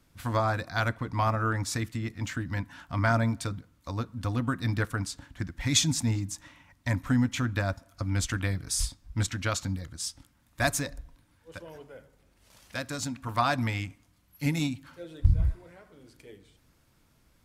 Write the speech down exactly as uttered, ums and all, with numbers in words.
provide adequate monitoring, safety, and treatment amounting to deliberate indifference to the patient's needs and premature death of Mister Davis, Mister Justin Davis. That's it. What's that, wrong with that? That doesn't provide me any... That's exactly what happened in this case.